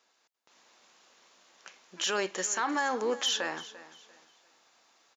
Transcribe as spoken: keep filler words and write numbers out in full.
джой ты самая лучшая